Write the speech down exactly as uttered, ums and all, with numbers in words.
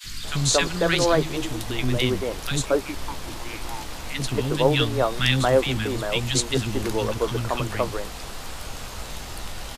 Some seven racing individuals lay within, close to old and young, males and females, being just visible above the common covering.